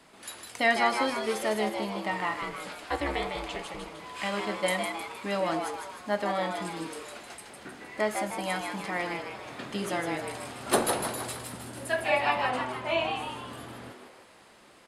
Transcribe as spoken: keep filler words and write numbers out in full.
There's also this other thing that happens. Other men interest me. I look at them, real ones, not the one on T V. That's something else entirely. These are real. It's okay, I got it. Thanks.